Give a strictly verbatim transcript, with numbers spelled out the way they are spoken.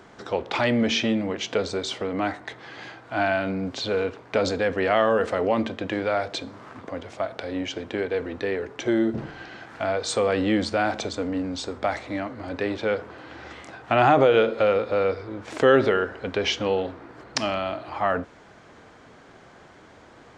It's called Time Machine, which does this for the Mac, and uh, does it every hour if I wanted to do that. In point of fact, I usually do it every day or two. Uh, so I use that as a means of backing up my data. And I have a, a, a further additional uh, hard